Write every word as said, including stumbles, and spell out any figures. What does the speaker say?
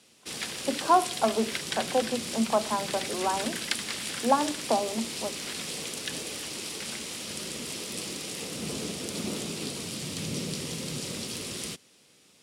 Because of the strategic importance of the line, Landstein was